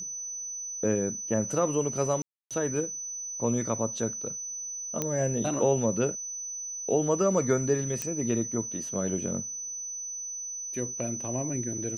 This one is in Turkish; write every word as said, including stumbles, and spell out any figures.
Ee, yani Trabzon'u kazanmasaydı konuyu kapatacaktı. Ama yani Ben olmadı. Olmadı ama gönderilmesine de gerek yoktu İsmail Hoca'nın. yok ben tamamen gönderim.